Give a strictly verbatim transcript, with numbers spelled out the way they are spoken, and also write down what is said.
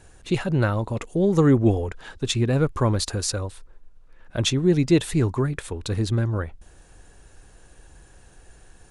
She had now got all the reward that she had ever promised herself, and she really did feel grateful to his memory.